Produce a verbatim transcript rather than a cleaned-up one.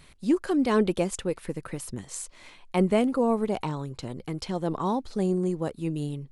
You come down to Guestwick for the Christmas, and then go over to Allington and tell them all plainly what you mean.